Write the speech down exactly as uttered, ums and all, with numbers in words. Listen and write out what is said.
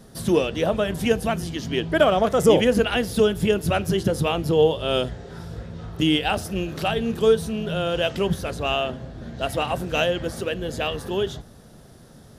Tour, die haben wir in vierundzwanzig gespielt. Genau, dann macht das so. Die Wir sind eins Tour in vierundzwanzig, das waren so äh, die ersten kleinen Größen äh, der Clubs. Das war, das war affengeil bis zum Ende des Jahres durch.